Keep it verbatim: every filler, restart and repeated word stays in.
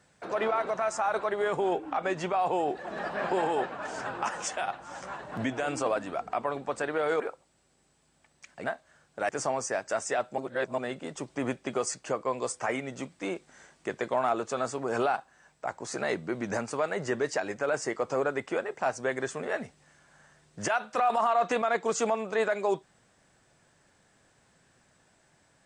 करवा कथा सार करिवे हो आमे जीवा हो हो अच्छा विधानसभा जीवा आपन पचारिबे हो आज्ञा राइट समस्या चाषी आत्महत्या नहीं कि चुक्ति भित्तिक शिक्षकों स्थायी नियुक्ति केते कोन आलोचना सब हैला ताकू सिना एबे विधानसभा नहीं जेबे चलीतला से कथा गुरा देखिबानी फ्लैशबैक रे सुनिबानी यात्रा महारथी माने कृषि मंत्री तांको